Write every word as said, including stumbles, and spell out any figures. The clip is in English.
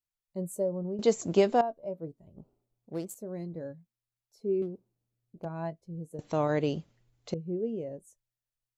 And so when we just give up everything, we surrender to God, to His authority, to who He is,